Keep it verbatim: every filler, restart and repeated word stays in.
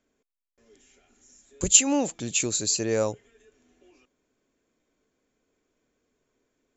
почему включился сериал